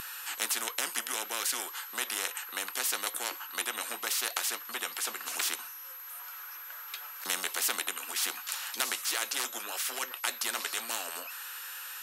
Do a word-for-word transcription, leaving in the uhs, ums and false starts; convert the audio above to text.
enti no M P B oba so me de me mpese meko me de me ho be hye asem me de mpese me de me ho hyem me me pese me de me ho hyem na me gi ade agu mu afo ade na me de ma omo